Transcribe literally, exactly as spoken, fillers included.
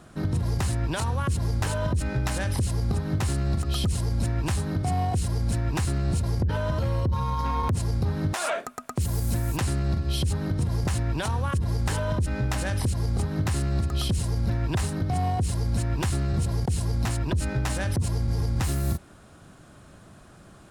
No, I that's no, I that's that's